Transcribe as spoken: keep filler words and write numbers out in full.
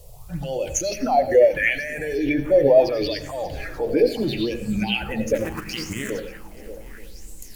bullets. That's not good. And, and the thing was, I was like, oh, well, this was written not intended for T V.